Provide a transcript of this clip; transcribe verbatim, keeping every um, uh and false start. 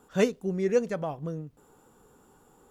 เฮ้ยกูมีเรื่องจะบอกมึง